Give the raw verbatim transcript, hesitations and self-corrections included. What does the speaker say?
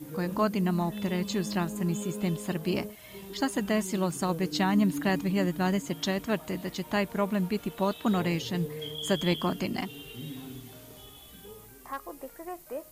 koje godinama opterećuju zdravstveni sistem Srbije. Šta se desilo sa obećanjem s kraja dve hiljade dvadeset četvrte. da će taj problem biti potpuno rešen za dve godine?